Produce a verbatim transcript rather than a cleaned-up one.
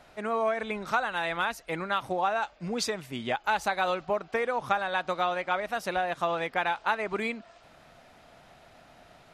De nuevo Erling Haaland, además, en una jugada muy sencilla. Ha sacado el portero, Haaland la ha tocado de cabeza, se la ha dejado de cara a De Bruyne.